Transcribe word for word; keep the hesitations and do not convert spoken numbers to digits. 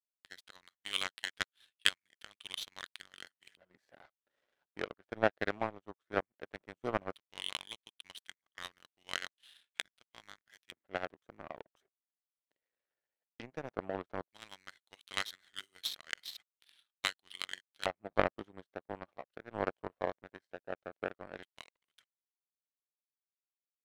biologista on biolääkkeitä ja niitä on tulossa markkinoille vielä lisää. Biologisten lääkkeiden mahdollisuuksia etenkin syövänhoitopuolella on loputtomasti. Rauniokuva ja hänet tapaamme heti lähetyksemme aluksi. Internet on mullistanut maailmamme kohtalaisen lyhyessä ajassa. Aikuisilla riittää mukana pysymistä, kun lapset ja nuoret surffaavat netissä ja käyttävät verkon eri palveluita.